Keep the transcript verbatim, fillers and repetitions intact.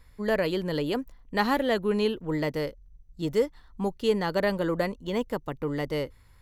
உள்ள ரயில் நிலையம் நஹர்லகுனில் உள்ளது, இது முக்கிய நகரங்களுடன் இணைக்கப்பட்டுள்ளது.